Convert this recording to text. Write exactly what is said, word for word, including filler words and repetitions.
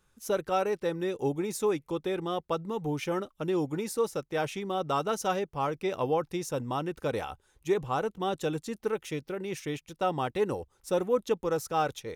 સરકારે તેમને ઓગણીસસો ઇક્કોતેરમાં પદ્મ ભૂષણ અને ઓગણીસસો સત્યાશીમાં દાદાસાહેબ ફાળકે એવોર્ડથી સન્માનિત કર્યા, જે ભારતમાં ચલચિત્ર ક્ષેત્રની શ્રેષ્ઠતા માટેનો સર્વોચ્ચ પુરસ્કાર છે.